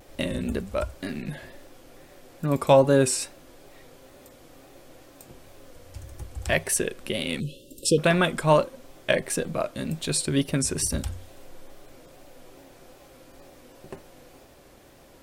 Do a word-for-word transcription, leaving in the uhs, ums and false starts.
and a button. And we'll call this exit game. Except I might call it exit button just to be consistent.